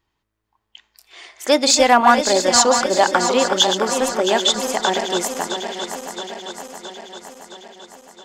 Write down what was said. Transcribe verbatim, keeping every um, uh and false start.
Следующий роман произошел, когда Андрей уже был состоявшимся артистом.